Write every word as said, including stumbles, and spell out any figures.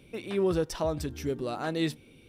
He was a talented dribbler, and his